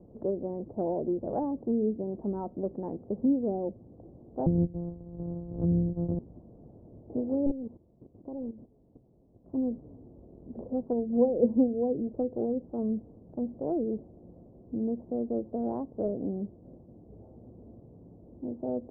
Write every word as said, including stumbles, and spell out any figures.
they're going to kill all these Iraqis and come out looking like the hero. But you really gotta kind of be careful what, what you take away from, from stories. And make sure that they're accurate and it's like